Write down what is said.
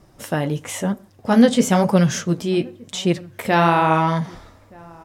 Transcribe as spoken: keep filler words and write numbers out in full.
Felix, quando ci siamo conosciuti circa